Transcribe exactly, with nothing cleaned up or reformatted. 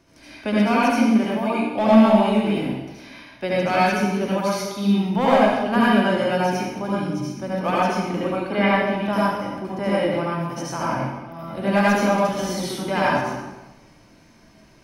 pentru alții dintre voi o nouă iubire, pentru alții dintre voi schimbări la nivel de relație cu părinții, pentru alții dintre voi creativitate, putere de manifestare. Relația voastră se studiază.